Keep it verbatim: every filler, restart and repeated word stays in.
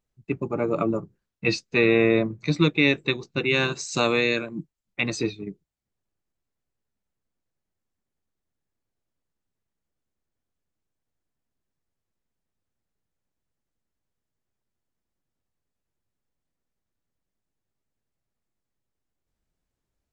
tiempo para hablar. Este, ¿qué es lo que te gustaría saber en ese sitio?